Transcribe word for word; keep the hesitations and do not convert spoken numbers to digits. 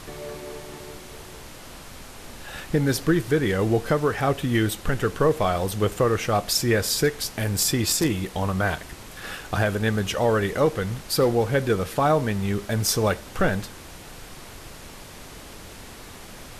In this brief video, we'll cover how to use printer profiles with Photoshop C S six and C C on a Mac. I have an image already open, so we'll head to the File menu and select Print,